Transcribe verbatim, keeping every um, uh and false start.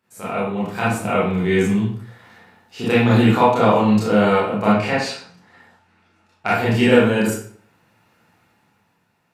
Das Album und keins Album gewesen. Ich denke mal Helikopter und äh, Bankett. Erkennt jeder, wenn er das